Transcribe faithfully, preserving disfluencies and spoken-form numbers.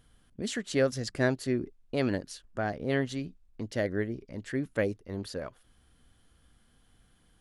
Mister Childs has come to eminence by energy, integrity, and true faith in himself.